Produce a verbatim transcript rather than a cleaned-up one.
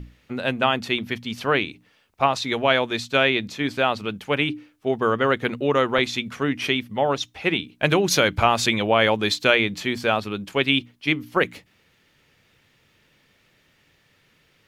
and nineteen fifty-three. Passing away on this day in two thousand twenty, former American auto racing crew chief Morris Penny. And also passing away on this day in two thousand twenty, Jim Frick.